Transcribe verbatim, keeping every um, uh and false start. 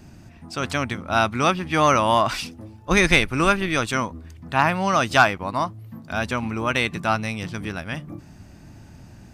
Soကျွန်တော်အာဘလို့ဖြစ်ပြောတော့ Okay okay ဘလို့ဖြစ်ပြောကျွန်တော် diamond တော့ရရပေါ့နော်အဲကျွန်တော်မလိုရတဲ့ data နည်းငယ်လွှတ်ပြလိုက်မယ်